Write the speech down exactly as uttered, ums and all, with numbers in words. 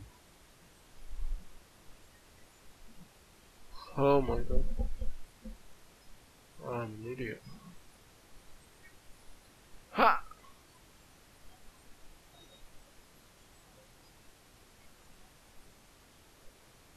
Oh my god. I'm an idiot. Ha!